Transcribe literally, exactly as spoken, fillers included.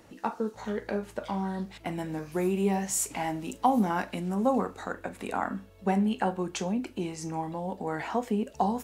the upper part of the arm, and then the radius and the ulna in the lower part of the arm. When the elbow joint is normal or healthy, all